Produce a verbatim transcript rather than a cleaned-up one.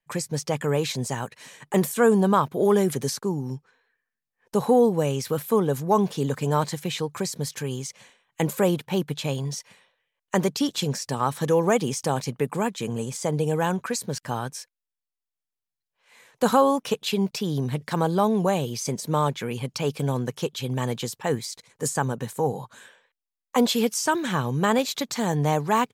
Christmas decorations out, and thrown them up all over the school. The hallways were full of wonky-looking artificial Christmas trees and frayed paper chains, and the teaching staff had already started begrudgingly sending around Christmas cards. The whole kitchen team had come a long way since Marjorie had taken on the kitchen manager's post the summer before, and she had somehow managed to turn their rag